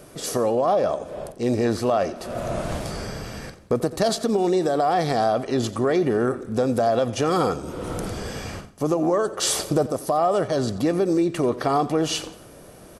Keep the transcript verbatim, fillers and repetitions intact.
for a while in his light. But the testimony that I have is greater than that of John. For the works that the Father has given me to accomplish,